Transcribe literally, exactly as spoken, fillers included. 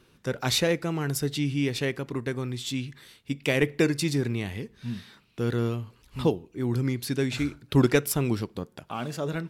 तर अशा एका माणसाची ही अशा एका प्रोटॅगॉनिस्टची ही कॅरेक्टरची जर्नी आहे. तर हो, एवढं मी इप्सिताविषयी थोडक्यात सांगू शकतो आता. आणि साधारण